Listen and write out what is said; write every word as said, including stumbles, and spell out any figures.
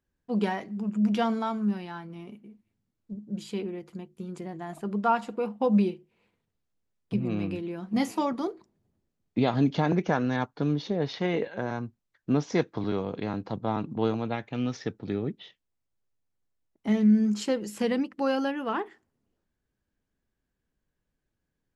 Bu gel bu, bu canlanmıyor yani bir şey üretmek deyince nedense. Bu daha çok böyle hobi gibime Hmm. geliyor. Ne sordun? Ya hani kendi kendine yaptığım bir şey ya şey e, nasıl yapılıyor yani taban boyama derken nasıl yapılıyor o iş? Em, şey, seramik boyaları var.